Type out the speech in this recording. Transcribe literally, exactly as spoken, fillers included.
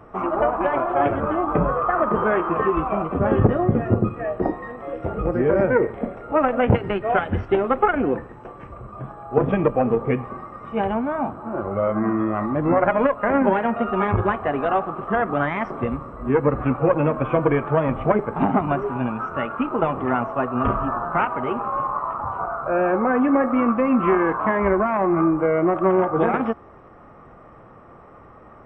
What you guys trying to do? That was a very peculiar thing to try to do. What did yeah. they do? Well, they, they, they tried to steal the bundle. What's in the bundle, kid? Gee, I don't know. Well, um, maybe we ought to have a look, huh? Oh, I don't think the man would like that. He got awful perturbed when I asked him. Yeah, but it's important enough for somebody to try and swipe it. Oh, it must have been a mistake. People don't go around swiping other people's property. Uh, Ma, you might be in danger carrying it around and uh, not knowing what was well, in it. I'm just